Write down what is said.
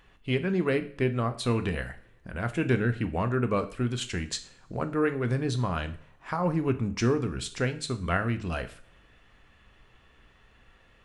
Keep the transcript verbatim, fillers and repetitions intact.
He at any rate did not so dare, and after dinner he wandered about through the streets, wondering within his mind how he would endure the restraints of married life.